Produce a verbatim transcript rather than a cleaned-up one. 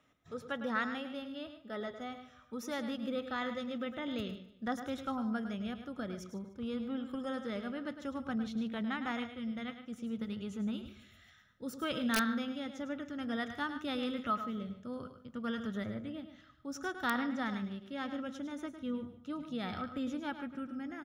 उस पर ध्यान नहीं देंगे, गलत है। उसे अधिक गृह कार्य देंगे, बेटा ले दस पेज का होमवर्क देंगे, अब तू कर इसको, तो ये बिल्कुल गलत हो जाएगा। भाई बच्चों को पनिश नहीं करना, डायरेक्ट इनडायरेक्ट किसी भी तरीके से नहीं, उसको इनाम देंगे, अच्छा बेटा तूने गलत काम किया, ये ले टॉफी ले, तो ये तो गलत हो जाएगा, ठीक है। उसका कारण जानेंगे कि आखिर बच्चों ने ऐसा क्यों क्यों किया है। और टीचिंग एप्टीट्यूड में ना